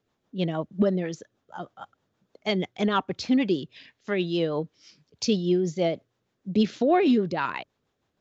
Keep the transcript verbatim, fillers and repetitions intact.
you know, when there's a, an an opportunity for you to use it before you die.